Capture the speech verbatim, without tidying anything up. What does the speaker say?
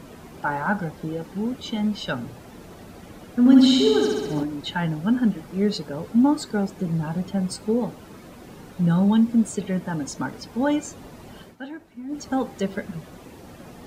Biography of Wu Qiansheng. And when she was born in China one hundred years ago, most girls did not attend school. No one considered them as smart as boys, but her parents felt differently.